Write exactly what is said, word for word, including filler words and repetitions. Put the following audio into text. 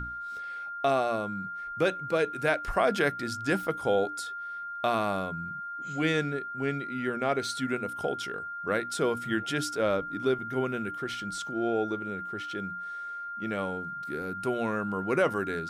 Um, but but that project is difficult um, when when you're not a student of culture, right? So if you're just uh, you live going into Christian school, living in a Christian, you know, uh, dorm or whatever it is,